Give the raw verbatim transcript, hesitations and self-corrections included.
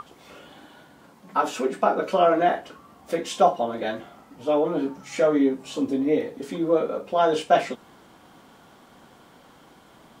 I've switched back the clarinet fixed stop on again, because I want to show you something here. If you uh, apply the special